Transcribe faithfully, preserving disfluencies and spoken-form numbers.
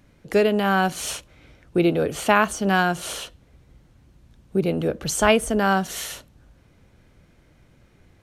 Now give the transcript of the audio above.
good enough. We didn't do it fast enough. We didn't do it precise enough.